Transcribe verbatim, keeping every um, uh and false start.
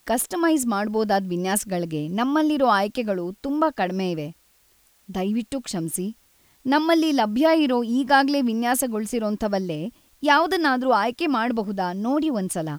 Customise ಮಾಡ್ಬೋದಾದ್ ವಿನ್ಯಾಸಗಳ್ಗೆ ನಮ್ಮಲ್ಲಿರೋ ಆಯ್ಕೆಗಳು ತುಂಬಾ ಕಡ್ಮೆ ಇವೆ. ದಯ್ವಿಟ್ಟು ಕ್ಷಮ್ಸಿ, ನಮ್ಮಲ್ಲಿ ಲಭ್ಯ ಇರೋ ಈಗಾಗ್ಲೇ ವಿನ್ಯಾಸಗೊಳ್ಸಿರೋಂಥವಲ್ಲೇ ಯಾವ್ದನ್ನಾದ್ರೂ ಆಯ್ಕೆ ಮಾಡ್ಬಹುದಾ ನೋಡಿ ಒಂದ್ಸಲ.